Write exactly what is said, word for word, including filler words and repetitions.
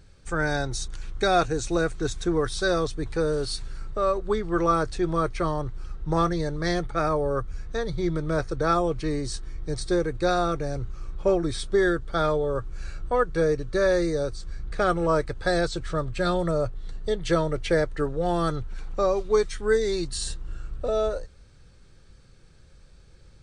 Friends, God has left us to ourselves because uh, we rely too much on money and manpower and human methodologies instead of God and Holy Spirit power. Our day to day, it's kind of like a passage from Jonah in Jonah chapter one, uh, which reads, uh,